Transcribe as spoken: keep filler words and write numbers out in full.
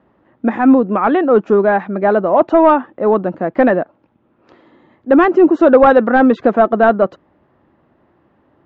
maxamuud macalin oo jooga magaalada Ottawa ee waddanka Canada. dhammaantiin ku soo dhawaada barnaamijka Faaqidaada